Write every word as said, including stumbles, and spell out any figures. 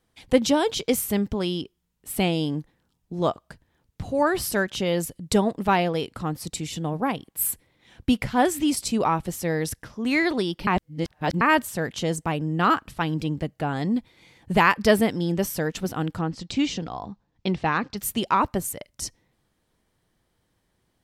The judge is simply saying, look, poor searches don't violate constitutional rights. Because these two officers clearly had searches by not finding the gun, that doesn't mean the search was unconstitutional. In fact, it's the opposite.